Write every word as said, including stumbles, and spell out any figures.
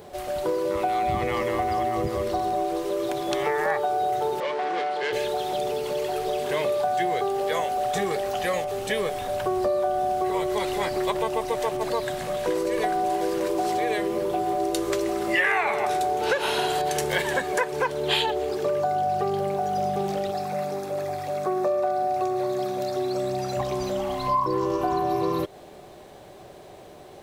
Up, up, up, up, up, up. Stay there. Stay there. Yeah!